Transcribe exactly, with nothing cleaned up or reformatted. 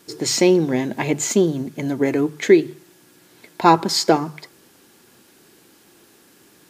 the same wren I had seen in the red oak tree. Papa stopped